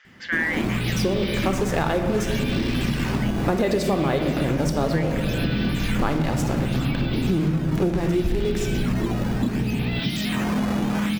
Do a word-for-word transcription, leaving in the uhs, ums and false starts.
So ein krasses Ereignis. Man hätte es vermeiden können. Das war so mein erster Gedanke. Hm. Und bei dir, Felix?